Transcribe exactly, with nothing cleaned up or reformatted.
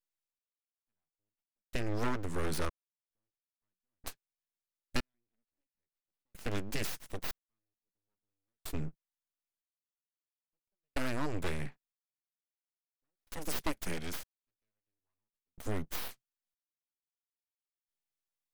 and rod rose up. A disc that going on there. All the spectators, groups.